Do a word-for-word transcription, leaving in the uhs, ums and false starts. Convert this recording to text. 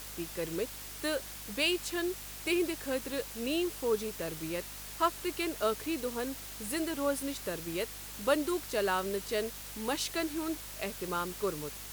ترقی کٔرمٕتۍ تہٕ بیٚیہِ چھنہٕ تِہنٛدِ خٲطرٕ نیم فوجی تربیت، ہفتہٕ کٮ۪ن ٲخری دۄہن زِنٛدٕ روزنٕچ تربیت، بندوق چلاونہٕ چٮ۪ن مشقن ہُنٛد احتمام کوٚرمُت۔